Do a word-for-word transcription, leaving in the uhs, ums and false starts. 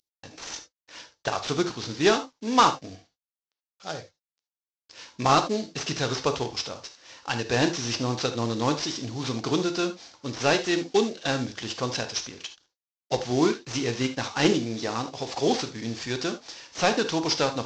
Dazu begrüßen wir Martin. Hi. Martin ist Gitarrist bei Turbostart, eine Band, die sich neunzehnhundertneunundneunzig in Husum gründete und seitdem unermüdlich Konzerte spielt. Obwohl sie ihr Weg nach einigen Jahren auch auf große Bühnen führte, zeichnet Turbostart noch